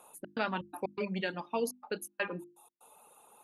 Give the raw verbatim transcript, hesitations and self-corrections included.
weil man vorher irgendwie dann noch Haus bezahlt und